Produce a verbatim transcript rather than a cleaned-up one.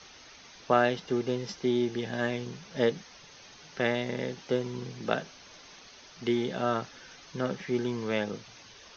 five students stay behind at Paddington but they are not feeling well